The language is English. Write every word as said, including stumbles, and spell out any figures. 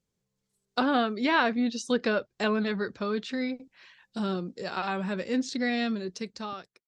Um, yeah, if you just look up Ellen Everett Poetry, um, I have an Instagram and a TikTok.